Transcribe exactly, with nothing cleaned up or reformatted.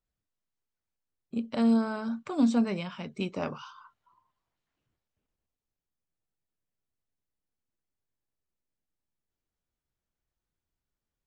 一呃，不能算在沿海地带吧？